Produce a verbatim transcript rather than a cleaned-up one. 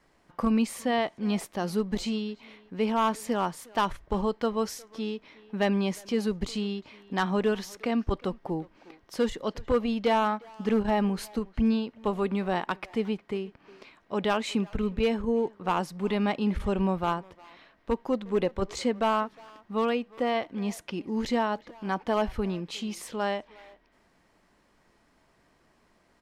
Komise města Zubří vyhlásila stav pohotovosti ve městě Zubří na Hodorském potoku, což odpovídá druhému stupni povodňové aktivity. O dalším průběhu vás budeme informovat. Pokud bude potřeba, volejte městský úřad na telefonním čísle